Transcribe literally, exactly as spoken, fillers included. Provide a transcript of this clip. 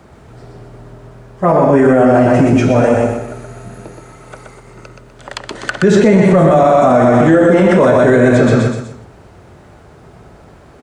probably around nineteen twenty. This came from a, a European collector, and it's a